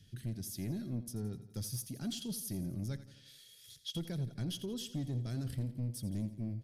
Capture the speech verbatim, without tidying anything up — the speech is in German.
konkrete Szene und äh, das ist die Anstoßszene und sagt, Stuttgart hat Anstoß, spielt den Ball nach hinten zum linken